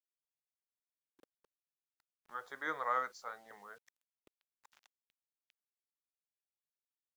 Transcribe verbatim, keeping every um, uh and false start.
а тебе нравится аниме